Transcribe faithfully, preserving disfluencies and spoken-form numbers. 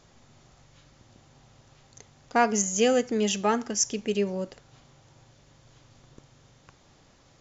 как сделать межбанковский перевод